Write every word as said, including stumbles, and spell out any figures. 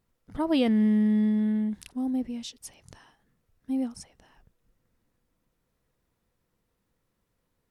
Probably in, well, maybe I should save that. Maybe I'll save that.